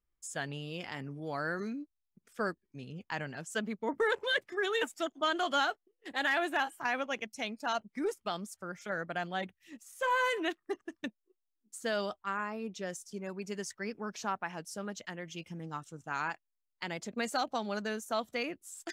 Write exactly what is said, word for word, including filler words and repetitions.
sunny and warm for me. I don't know. Some people were like really still bundled up, and I was outside with like a tank top, goosebumps for sure. But I'm like, sun. So I just, you know, we did this great workshop. I had so much energy coming off of that. And I took myself on one of those self dates